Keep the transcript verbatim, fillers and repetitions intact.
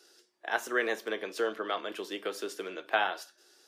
Acid rain has been a concern for Mount Mitchell's ecosystem in the past,